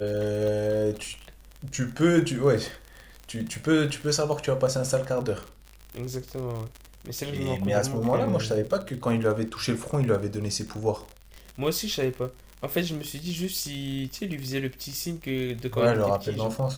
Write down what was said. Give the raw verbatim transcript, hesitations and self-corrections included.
euh, tu, tu peux, tu, ouais, tu, tu peux, tu peux savoir que tu vas passer un sale quart d'heure. Exactement, ouais. Mais, c'est Et, mais à ce moment-là, moi, je savais pas que quand il lui avait touché le front, il lui avait donné ses pouvoirs. Moi aussi, je savais pas. En fait, je me suis dit juste si, tu sais, il lui faisait le petit signe que de quand ouais, il était petit. Ouais, le rappel d'enfance.